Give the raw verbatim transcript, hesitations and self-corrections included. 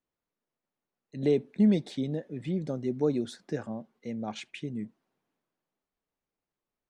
Les pnumekins vivent dans des boyaux souterrains et marchent pieds nus.